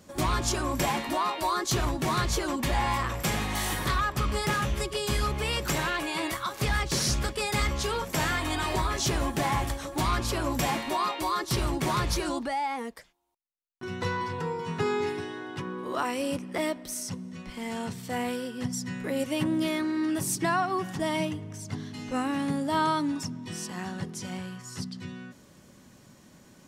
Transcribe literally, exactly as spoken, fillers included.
Want you back, want, want you, want you back. I broke it off thinking you'd be crying. I feel like shh, looking at you flying. I want you back, want you back, want, want you, want you back. White lips, pale face, breathing in the snowflakes, burn lungs, sour taste.